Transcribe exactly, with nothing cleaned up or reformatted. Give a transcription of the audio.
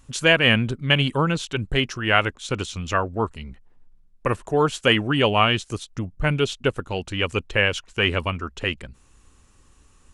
To that end, many earnest and patriotic citizens are working, but of course they realize the stupendous difficulty of the task they have undertaken.